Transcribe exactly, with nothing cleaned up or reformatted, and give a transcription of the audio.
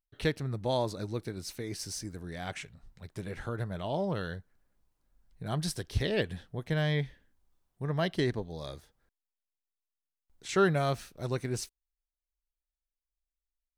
kicked him in the balls, I looked at his face to see the reaction. Like, did it hurt him at all? Or, you know, I'm just a kid. What can I, what am I capable of? Sure enough, I look at his